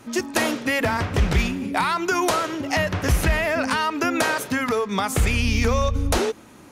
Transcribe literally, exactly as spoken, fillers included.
You think that I can be? I'm the one at the sail. I'm the master of my sea. Oh.